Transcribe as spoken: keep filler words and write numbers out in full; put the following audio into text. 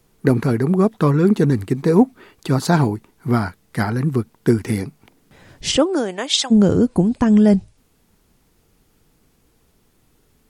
đồng thời đóng góp to lớn cho nền kinh tế Úc, cho xã hội và cả lĩnh vực từ thiện. Số người nói song ngữ cũng tăng lên.